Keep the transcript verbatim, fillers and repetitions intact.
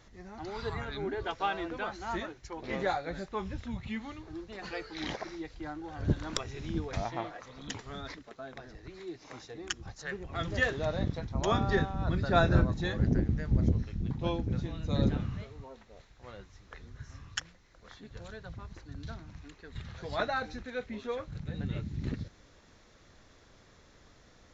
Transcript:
Muda udah dapanin dah. Oke jaga saya tuh bisa suki pun. Nanti yang kayak pemutri ya kiangu harus dalam bajari wes. Bajari. Pata है bajari spesialnya. Amjad. Amjad. Mana cara macam? तो شما در چه تگه پیشو؟